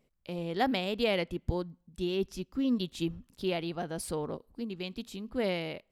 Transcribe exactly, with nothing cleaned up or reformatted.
e la media era tipo dieci quindici chi arriva da solo, quindi venticinque